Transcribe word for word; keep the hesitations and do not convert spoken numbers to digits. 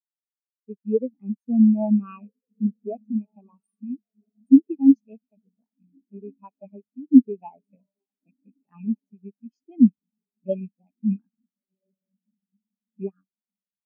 wird jedes einzelne Mal mit Wörtern verlassen, sind die dann schlechter geworden. Oder ich hatte halt Gegenbeweise, dass das gar nicht so wirklich stimmt, wenn ich das mache. Ja,